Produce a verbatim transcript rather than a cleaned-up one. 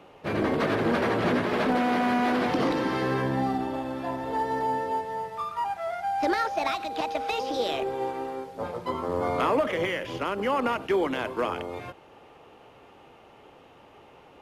Timon said I could catch a fish here. Now, look here, son. You're not doing that right.